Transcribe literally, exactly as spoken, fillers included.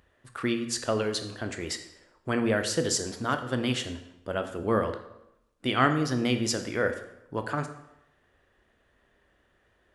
of creeds, colors, and countries, when we are citizens not of a nation, but of the world. The armies and navies of the earth will constantly